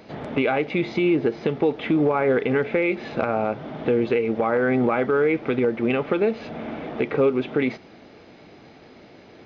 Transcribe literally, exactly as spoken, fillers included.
The I two C is a simple two-wire interface. Uh, there's a wiring library for the Arduino for this. The code was pretty